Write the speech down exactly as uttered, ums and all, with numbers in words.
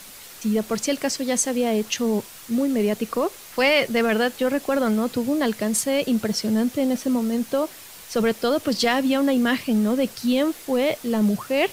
si de por sí el caso ya se había hecho muy mediático, fue de verdad, yo recuerdo, ¿no? Tuvo un alcance impresionante en ese momento. Sobre todo, pues ya había una imagen, ¿no? De quién fue la mujer